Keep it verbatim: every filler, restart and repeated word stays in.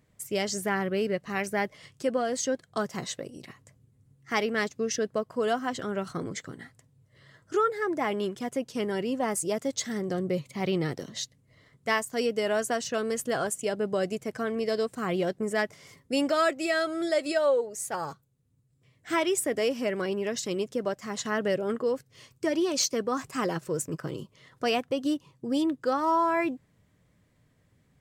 سیاش ضربه‌ای به پر زد که باعث شد آتش بگیرد. هری مجبور شد با کلاهش آن را خاموش کند. رون هم در نیمکت کناری وضعیت چندان بهتری نداشت. دستهای درازش را مثل آسیاب بادی تکان میداد و فریاد میزد وینگاردیم لویوسا. هری صدای هرماینی را شنید که با تشر به رون گفت داری اشتباه تلفظ میکنی. باید بگی وینگارد.